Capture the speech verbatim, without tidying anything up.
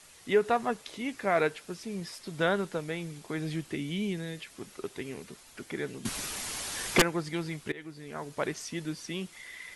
E eu tava aqui, cara, tipo assim, estudando também coisas de U T I, né? Tipo, eu tenho. tô, tô querendo. Querendo conseguir uns empregos em algo parecido, assim.